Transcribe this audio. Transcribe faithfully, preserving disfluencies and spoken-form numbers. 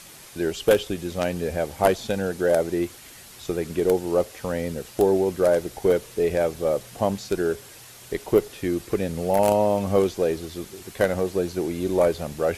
They're especially designed to have high center of gravity so they can get over rough terrain. They're four-wheel drive equipped. They have uh, pumps that are equipped to put in long hose lays. This is the kind of hose lays that we utilize on brush